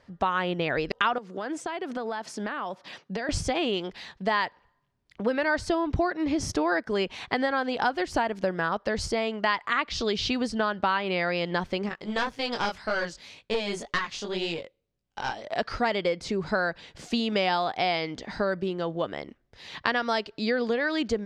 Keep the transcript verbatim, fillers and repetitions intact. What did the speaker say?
binary. Out of one side of the left's mouth, they're saying that women are so important historically. And then on the other side of their mouth, they're saying that actually she was non-binary and nothing, nothing of hers is actually uh, accredited to her female and her being a woman. And I'm like, you're literally